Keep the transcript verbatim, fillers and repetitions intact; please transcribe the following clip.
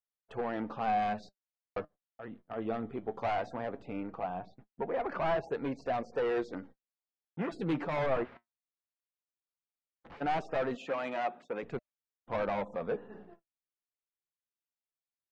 Torium class, our, our, our young people class, and we have a teen class. But we have a class that meets downstairs, and used to be called our, and I started showing up, so they took part off of it.